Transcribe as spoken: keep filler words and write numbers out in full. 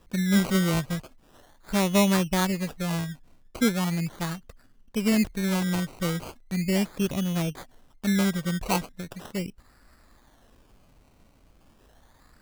the misery of it, for although my body was warm, too warm in fact, the wind blew on my face and bare feet and legs and made it impossible to sleep.